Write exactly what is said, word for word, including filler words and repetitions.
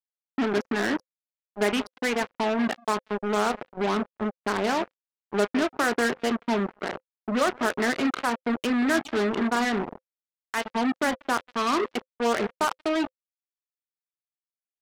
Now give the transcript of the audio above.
and listeners ready to create a home that fosters love, warmth, and style? Look no further than HomeFresh, your partner in crafting a nurturing environment. At homefresh dot com, explore a thoughtfully